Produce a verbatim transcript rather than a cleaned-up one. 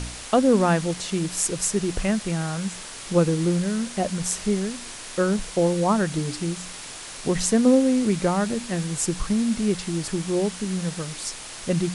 Other rival chiefs of city pantheons, whether lunar, atmospheric, earth, or water deities, were similarly regarded as the supreme deities who ruled the universe and